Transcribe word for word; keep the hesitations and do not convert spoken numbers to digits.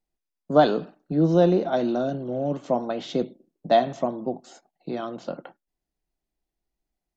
Well, usually I learn more from my ship than from books, he answered.